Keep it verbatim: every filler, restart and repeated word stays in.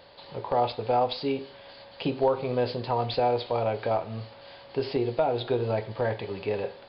across the valve seat. Keep working this until I'm satisfied I've gotten this seat about as good as I can practically get it.